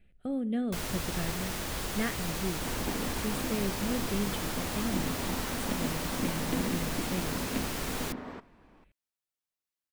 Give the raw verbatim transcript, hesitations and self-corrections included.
Oh no, said the gardener, not in the least, since there is no danger that anyone can possibly understand what you are saying.